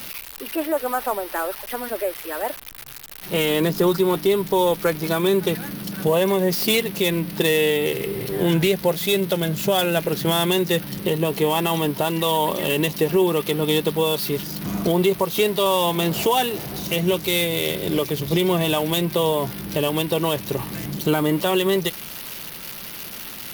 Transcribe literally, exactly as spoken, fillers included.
¿Y qué es lo que más ha aumentado? Escuchamos lo que decía, a ver. En este último tiempo prácticamente podemos decir que entre un diez por ciento mensual aproximadamente es lo que van aumentando en este rubro, que es lo que yo te puedo decir. Un diez por ciento mensual es lo que, lo que sufrimos el aumento, el aumento nuestro. Lamentablemente